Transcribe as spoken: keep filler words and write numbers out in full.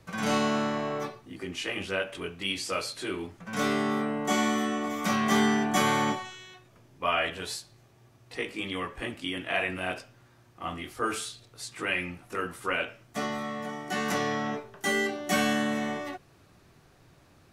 You can change that to a D sus two by just taking your pinky and adding that on the first string, third fret.